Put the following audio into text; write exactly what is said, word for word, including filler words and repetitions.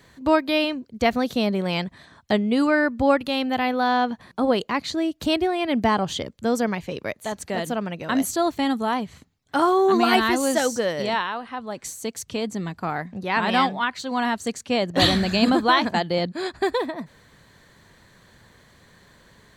board game, definitely Candyland. A newer board game that I love. Oh, wait, actually, Candyland and Battleship. Those are my favorites. That's good. That's what I'm going to go I'm with. I'm still a fan of Life. Oh, I mean, Life I is was, so good. Yeah, I would have like six kids in my car. Yeah, I man. don't actually want to have six kids, but in the game of Life, I did.